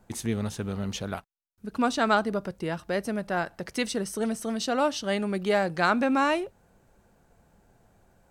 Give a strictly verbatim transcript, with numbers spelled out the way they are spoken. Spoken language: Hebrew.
סביב הנושא בממשלה. וכמו שאמרתי בפתיח, בעצם את התקציב של עשרים עשרים ושלוש ראינו מגיע גם במאי,